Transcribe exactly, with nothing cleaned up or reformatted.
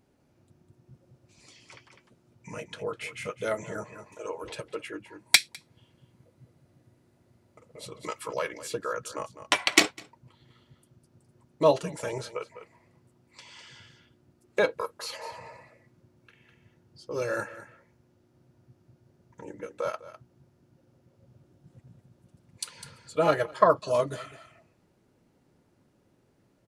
My torch shut down here at over temperature. This is meant for lighting cigarettes, not, not melting things, but it works. So there, you've got that. So now I got a power plug